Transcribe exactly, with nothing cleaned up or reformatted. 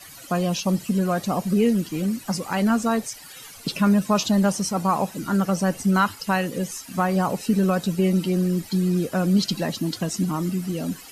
weil ja schon viele Leute auch wählen gehen. Also einerseits, ich kann mir vorstellen, dass es aber auch andererseits ein Nachteil ist, weil ja auch viele Leute wählen gehen, die ähm, nicht die gleichen Interessen haben wie wir.